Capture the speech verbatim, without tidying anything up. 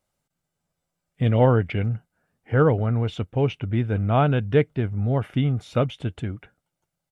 In origin, heroin was supposed to be the non-addictive morphine substitute.